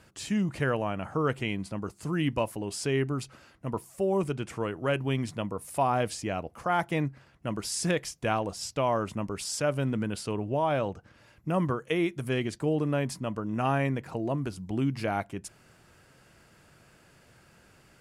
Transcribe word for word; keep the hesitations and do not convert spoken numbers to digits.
two, Carolina Hurricanes. Number three, Buffalo Sabres. Number four, the Detroit Red Wings. Number five, Seattle Kraken. Number six, Dallas Stars. Number seven, the Minnesota Wild. Number eight, the Vegas Golden Knights. Number nine, the Columbus Blue Jackets.